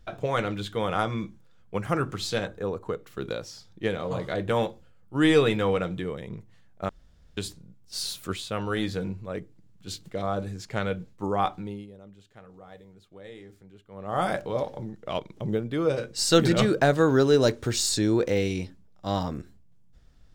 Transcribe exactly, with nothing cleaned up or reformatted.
that point, I'm just going, I'm one hundred percent ill-equipped for this. You know, like I don't really know what I'm doing. Uh, just for some reason, like just God has kind of brought me, and I'm just kind of riding this wave and just going, all right, well, I'm I'm, I'm going to do it. So you did know? you ever really like pursue a um